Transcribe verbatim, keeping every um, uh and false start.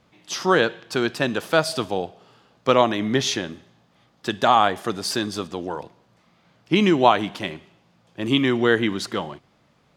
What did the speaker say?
trip to attend a festival, but on a mission to die for the sins of the world. He knew why he came, and he knew where he was going.